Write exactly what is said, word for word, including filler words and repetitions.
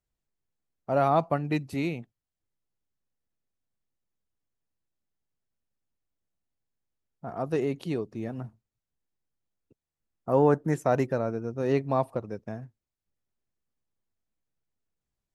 अरे हाँ पंडित जी। हाँ तो एक ही होती है ना। अब वो इतनी सारी करा देते तो एक माफ कर देते हैं।